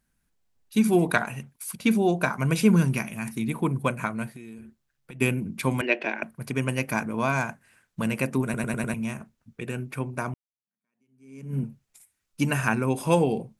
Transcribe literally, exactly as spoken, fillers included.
ที่ฟูกะที่ฟูกะมันไม่ใช่เมืองใหญ่นะสิ่งที่คุณควรทำนะคือไปเดินชมบรรยากาศมันจะเป็นบรรยากาศแบบว่าเหมือนในการ์ตูนอะไรๆๆๆอย่างเงี้ยไปเดินชมตามเย็นกินอาหารโลคอล